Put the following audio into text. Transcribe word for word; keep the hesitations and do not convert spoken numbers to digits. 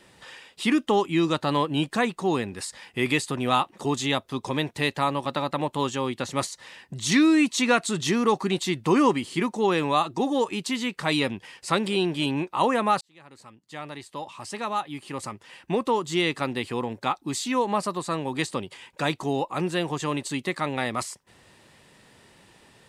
昼と夕方のにかい公演です。えー、ゲストにはコージーアップコメンテーターの方々も登場いたします。じゅういちがつじゅうろくにち土曜日昼公演はごごいちじ開演。参議院議員青山茂春さん、ジャーナリスト長谷川幸宏さん、元自衛官で評論家牛尾正人さんをゲストに外交安全保障について考えます。